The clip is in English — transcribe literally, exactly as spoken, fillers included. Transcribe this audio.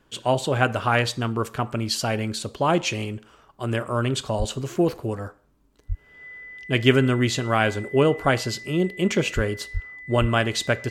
also had the highest number of companies citing supply chain on their earnings calls for the fourth quarter. Now, given the recent rise in oil prices and interest rates, one might expect to